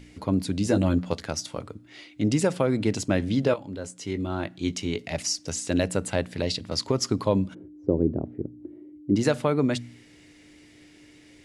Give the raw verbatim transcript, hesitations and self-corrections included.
Willkommen zu dieser neuen Podcast-Folge. In dieser Folge geht es mal wieder um das Thema E T Fs. Das ist in letzter Zeit vielleicht etwas kurz gekommen. Sorry dafür. In dieser Folge möchte